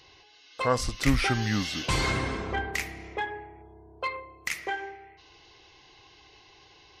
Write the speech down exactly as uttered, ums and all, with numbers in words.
Constitution Music.